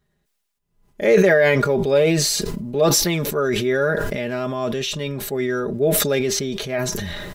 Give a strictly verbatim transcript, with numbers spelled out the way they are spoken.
Hey there, Anko Blaze. Bloodstained Fur here, and I'm auditioning for your Wolf Legacy cast.